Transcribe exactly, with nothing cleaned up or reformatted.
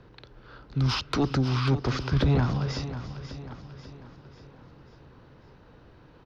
Ну что ты уже повторялась?